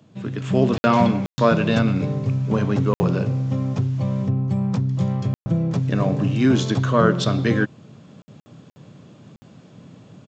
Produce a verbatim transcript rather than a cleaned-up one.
If we could fold it down, slide it in, and away we go with it. You know, we use the carts on bigger